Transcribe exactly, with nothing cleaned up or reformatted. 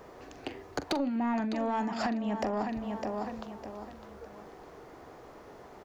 кто мама милана хаметова